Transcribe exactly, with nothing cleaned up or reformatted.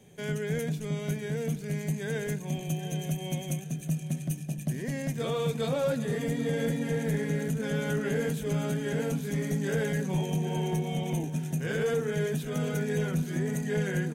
Perish,